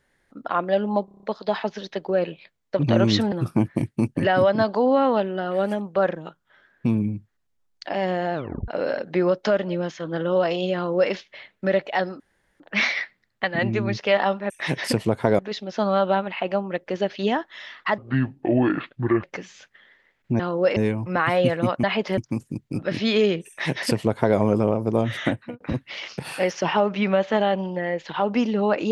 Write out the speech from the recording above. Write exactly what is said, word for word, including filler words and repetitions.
عامله له المطبخ ده حظر تجوال، انت ما تقربش منها، لا وانا جوه ولا وانا بره. آه آه، بيوترني مثلا اللي هو ايه، هو واقف مرك أم- انا عندي مشكله، انا ما شوف لك حاجة. بحبش مثلا وانا بعمل حاجه ومركزه فيها حد يبقى واقف مركز، هو واقف ايوه. معايا اللي هو ناحيه هت- في ايه. شوف لك حاجة اعملها بقى بدل. صحابي مثلا، صحابي اللي هو ايه